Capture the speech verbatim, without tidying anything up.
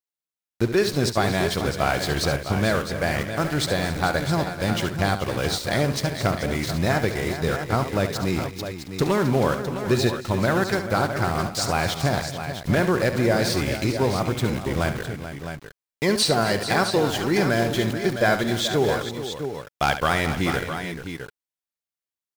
The business financial advisors at Comerica Bank understand how to help venture capitalists and tech companies navigate their complex needs. To learn more, visit comerica dot com slash tech. Member F D I C, Equal Opportunity Lender. Inside Apple's reimagined Fifth Avenue store by Brian Peter.